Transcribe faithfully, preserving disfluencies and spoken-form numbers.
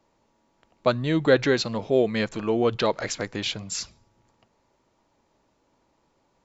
but new graduates on the whole may have to lower job expectations.